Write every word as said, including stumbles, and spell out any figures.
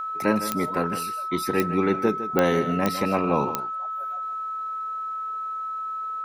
transmitters is regulated by national law.